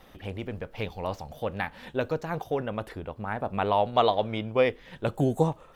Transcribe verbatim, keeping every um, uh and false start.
เพลงที่เป็นแบบเพลงของเราสองคนน่ะแล้วก็จ้างคนน่ะมาถือดอกไม้แบบมาล้อมมาล้อมมิ้นเว้ยแล้วกูก็